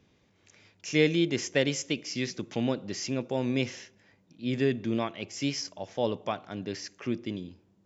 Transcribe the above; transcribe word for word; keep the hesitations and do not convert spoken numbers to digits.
clearly the statistics used to promote the Singapore myth either do not exist or fall apart under scrutiny